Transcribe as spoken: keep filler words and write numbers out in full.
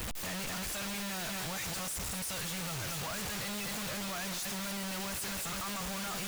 يعني أكثر من واحد فاصلة خمسة جيجا هرتز. وأيضا أن يكون المعالج ثمانية نواة ثلاث أرقام هنا